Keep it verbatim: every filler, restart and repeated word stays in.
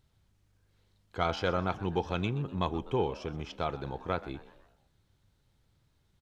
כאשר אנחנו בוחנים מהותו של משטר דמוקרטי,